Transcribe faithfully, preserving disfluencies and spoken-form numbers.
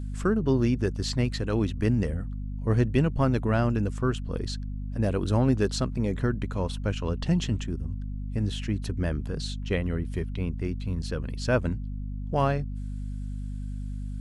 Ferda believed that the snakes had always been there, or had been upon the ground in the first place, and that it was only that something occurred to call special attention to them in the streets of Memphis, January fifteenth, eighteen seventy-seven. Why,